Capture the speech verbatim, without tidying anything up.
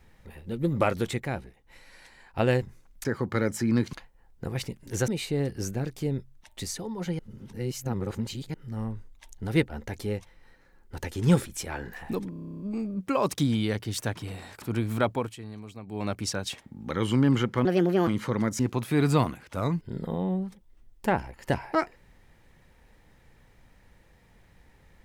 No, bardzo ciekawy. Ale... Cech operacyjnych... No właśnie, zastanówmy się z Darkiem, czy są może jakieś tam rozwiązania, no, no wie pan, takie, no takie nieoficjalne. No, plotki jakieś takie, których w raporcie nie można było napisać. Rozumiem, że panowie mówią o informacji niepotwierdzonych, tak? No, tak, tak. A.